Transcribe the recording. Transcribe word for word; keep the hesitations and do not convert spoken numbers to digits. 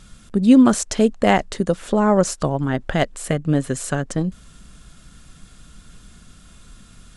"But you must take that to the flower stall, my pet," said Missus Sutton.